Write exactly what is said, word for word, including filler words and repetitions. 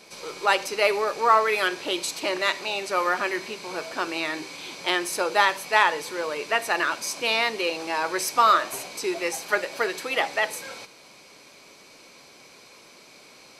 like today, we're, we're already on page ten. That means over one hundred people have come in. And so that's, that is really, that's an outstanding uh, response to this, for the, for the tweet up. That's